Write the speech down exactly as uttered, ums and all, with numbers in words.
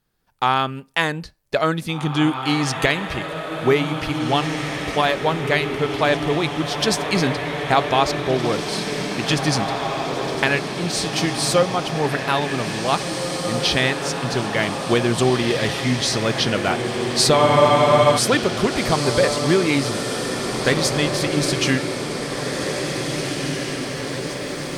Um, and the only thing you can do is game pick, where you pick one player, one game per player per week, which just isn't how basketball works. It just isn't. And it institutes so much more of an element of luck and chance into a game where there's already a huge selection of that. So Sleeper could become the best really easily. They just need to institute